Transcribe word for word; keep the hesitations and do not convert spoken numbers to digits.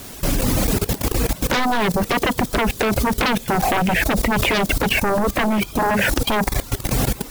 А, вот это ты просто от вопроса уходишь, отвечать, почему ты не съешь птиц.